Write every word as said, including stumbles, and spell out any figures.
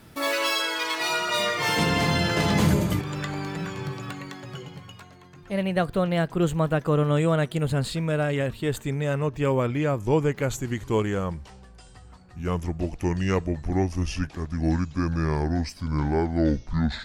ενενήντα οκτώ νέα κρούσματα κορονοϊού ανακοίνωσαν σήμερα οι αρχές στη Νέα Νότια Ουαλία, δώδεκα στη Βικτόρια. Η ανθρωποκτονία από πρόθεση κατηγορείται νεαρός στην Ελλάδα, ο οποίος